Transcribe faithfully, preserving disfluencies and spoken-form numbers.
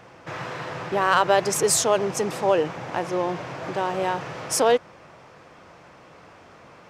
Ja, aber das ist schon sinnvoll. Also von daher soll